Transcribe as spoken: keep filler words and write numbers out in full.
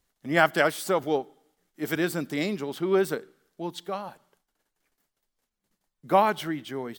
And you have to ask yourself, well, if it isn't the angels, who is it? Well, it's God. God's rejoicing.